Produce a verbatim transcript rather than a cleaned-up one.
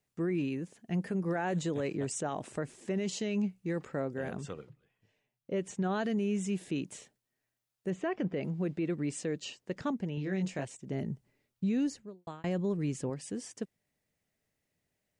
breathe, and congratulate yourself for finishing your program. Absolutely. It's not an easy feat. The second thing would be to research the company you're interested in. Use reliable resources to